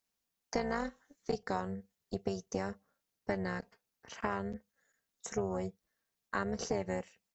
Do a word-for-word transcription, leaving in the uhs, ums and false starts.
Dyna ddigon i beidio bynnag rhan trwy am y llyfr